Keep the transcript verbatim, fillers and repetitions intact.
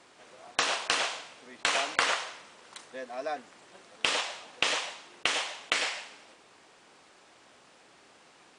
Christian. Then Alan.